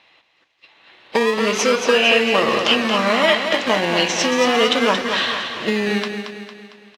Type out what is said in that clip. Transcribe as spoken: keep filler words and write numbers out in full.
Ừ, ngày xưa quê em ở Thanh Hóa, tức là ngày xưa nói chung là ừm,